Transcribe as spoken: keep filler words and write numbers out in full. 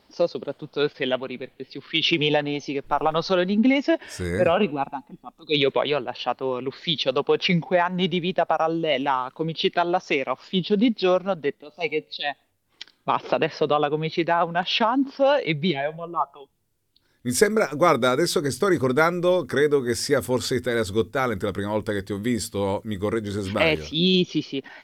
so, soprattutto se lavori per questi uffici milanesi che parlano solo in inglese, Sì. però riguarda anche il fatto che io poi ho lasciato l'ufficio dopo cinque anni di vita parallela, comicità alla sera, ufficio di giorno, ho detto, sai che c'è? Basta, adesso do alla comicità una chance e via, e ho mollato. Mi sembra, guarda, adesso che sto ricordando, credo che sia forse Italia's Got Talent la prima volta che ti ho visto, mi correggi se Eh sbaglio. sì, sì, sì.